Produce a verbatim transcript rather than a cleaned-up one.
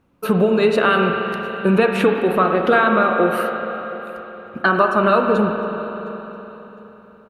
verbonden is aan een webshop of aan reclame of aan wat dan ook. Dus een